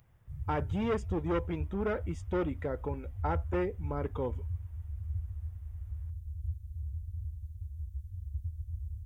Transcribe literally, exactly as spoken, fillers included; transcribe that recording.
Allí estudió pintura histórica con A. T. Markov.